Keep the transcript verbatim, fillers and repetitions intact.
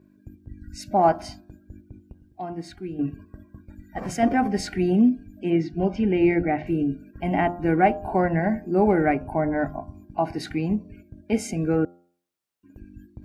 spots on the screen. At the center of the screen is multi-layer graphene, and at the right corner, lower right corner of the screen is single